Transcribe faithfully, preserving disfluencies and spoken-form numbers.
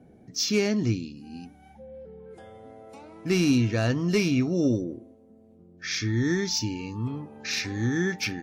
千里。利人利物，时行时止。